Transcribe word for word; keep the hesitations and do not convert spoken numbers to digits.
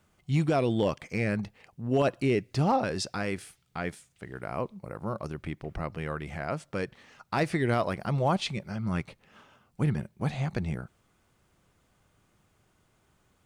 you got to look. And what it does, I've I've figured out, whatever, other people probably already have, but I figured out, like, I'm watching it and I'm like, wait a minute, what happened here?